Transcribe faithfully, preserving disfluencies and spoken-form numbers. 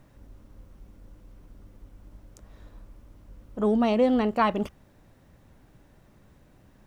รู้ไหมเรื่องนั้นกลายเป็น